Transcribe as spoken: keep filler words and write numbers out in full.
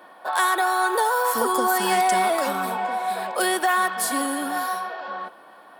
I don't know who I am without you.